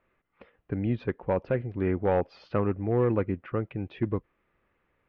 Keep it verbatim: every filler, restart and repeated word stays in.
The music, while technically a waltz, sounded more like a drunken tuba